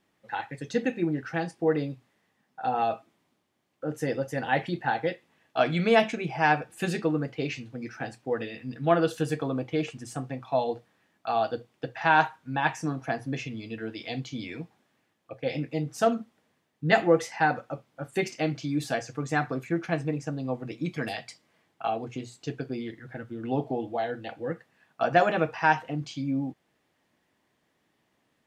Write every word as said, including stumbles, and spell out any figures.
packet. So typically when you're transporting, uh, let's say let's say an I P packet, uh, you may actually have physical limitations when you transport it. And one of those physical limitations is something called uh, the, the path maximum transmission unit, or the M T U. Okay, and, and some networks have a, a fixed M T U size. So for example, if you're transmitting something over the Ethernet, uh, which is typically your, your kind of your local wired network, uh, that would have a path M T U